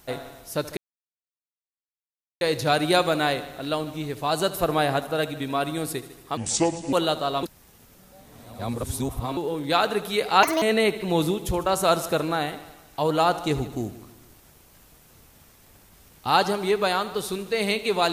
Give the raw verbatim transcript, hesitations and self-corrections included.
सदक़े जारिया बनाए, अल्लाह उनकी हिफाजत फरमाए हर तरह की बीमारियों से। हम सब अल्लाह ताला हम हम याद रखिए। आज मैंने एक मौजू छोटा सा अर्ज करना है, औलाद के हुकूक। आज हम ये बयान तो सुनते हैं कि